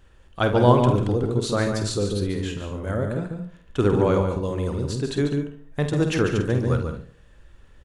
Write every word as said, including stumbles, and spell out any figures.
I belong to the Political Science Association of America, to the Royal Colonial Institute, and to the Church of England.